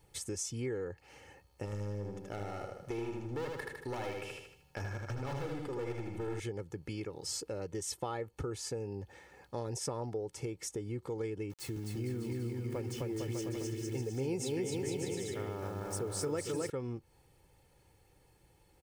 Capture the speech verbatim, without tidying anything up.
this year, and uh, they look like uh, an all-ukulele version of the Beatles. Uh, this five-person ensemble takes the ukulele to new, new frontiers, frontiers in the mainstream. Uh, so selections from